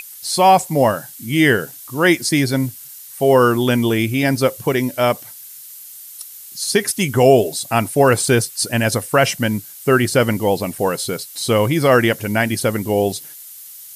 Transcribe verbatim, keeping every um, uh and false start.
Sophomore year, great season for Lindley. He ends up putting up sixty goals on four assists, and as a freshman, thirty-seven goals on four assists. So he's already up to ninety-seven goals.